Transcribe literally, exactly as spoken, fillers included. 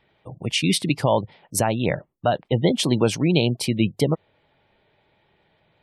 which used to be called Zaire, but eventually was renamed to the Democratic